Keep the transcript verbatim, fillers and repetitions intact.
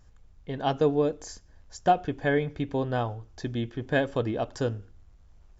In other words start preparing people now to be prepared for the upturn